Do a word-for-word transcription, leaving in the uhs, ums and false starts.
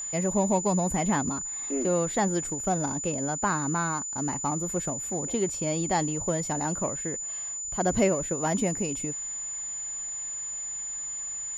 也是婚后共同财产嘛，就擅自处分了，给了爸妈啊买房子付首付。这个钱一旦离婚，小两口是他的配偶是完全可以去。